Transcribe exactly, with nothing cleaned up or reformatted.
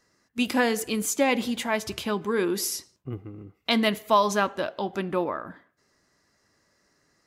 Because instead he tries to kill Bruce mm-hmm. and then falls out the open door.